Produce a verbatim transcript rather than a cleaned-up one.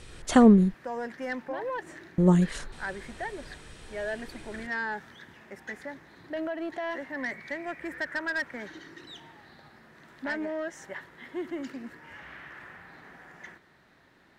Tell me. Todo el tiempo. Vamos. Life. A visitarlos y a darle su comida especial. Ven, gordita. Déjame, tengo aquí esta cámara que... Vamos. Ah, ya. Ya.